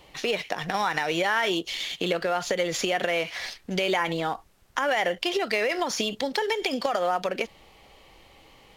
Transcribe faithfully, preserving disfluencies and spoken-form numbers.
fiestas, ¿no? A Navidad y, y lo que va a ser el cierre del año. A ver, ¿qué es lo que vemos? Y puntualmente en Córdoba, porque